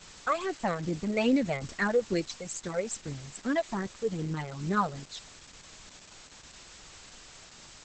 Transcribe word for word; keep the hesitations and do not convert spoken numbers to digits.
I have founded the main event out of which this story springs on a fact within my own knowledge.